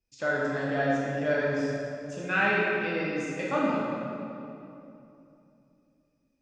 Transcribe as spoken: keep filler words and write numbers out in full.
started tonight, guys, because tonight is a fun one.